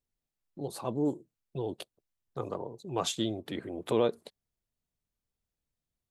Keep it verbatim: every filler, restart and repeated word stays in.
もうサブの、なんだろう、マシーンというふうに捉え、